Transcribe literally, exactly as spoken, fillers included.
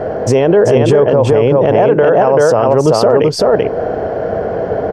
Xander and Joe Culhane, and editor Alessandro Lusardi.